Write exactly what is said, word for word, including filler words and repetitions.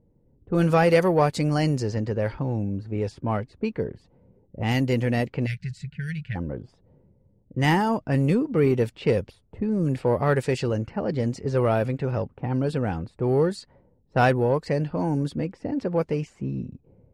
to invite ever-watching lenses into their homes via smart speakers and internet-connected security cameras. Now, a new breed of chips tuned for artificial intelligence is arriving to help cameras around stores, sidewalks, and homes make sense of what they see.